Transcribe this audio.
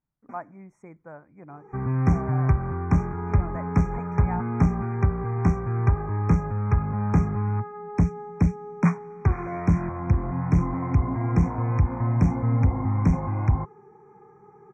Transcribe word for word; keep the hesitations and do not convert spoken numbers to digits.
like you said, the you know, uh, you know that patriarch.